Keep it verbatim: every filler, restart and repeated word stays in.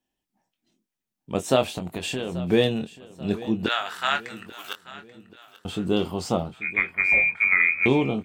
מצב שאתה מקשר בין נקודה אחת לנקודה אחת, מה שדרך עושה.